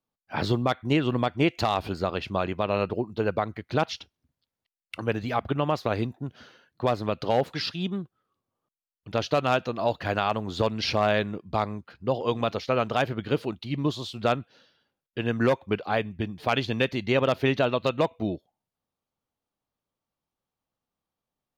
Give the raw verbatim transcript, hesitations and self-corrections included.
ja, so, ein Magnet, so eine Magnettafel, sag ich mal, die war dann da drunten unter der Bank geklatscht. Und wenn du die abgenommen hast, war hinten quasi was draufgeschrieben. Und da stand halt dann auch, keine Ahnung, Sonnenschein, Bank, noch irgendwas. Da standen dann drei, vier Begriffe und die musstest du dann in einem Log mit einbinden. Fand ich eine nette Idee, aber da fehlt halt noch das Logbuch.